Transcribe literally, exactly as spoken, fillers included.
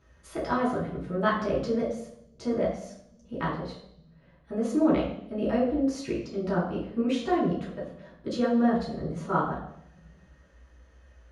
Set eyes on him from that day to this, to this, he added. And this morning, in the open street in Derby, whom should I meet with but young Merton and his father?